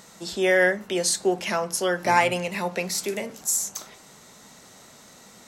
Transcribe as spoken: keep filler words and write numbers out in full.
Here, be a school counselor guiding and helping students?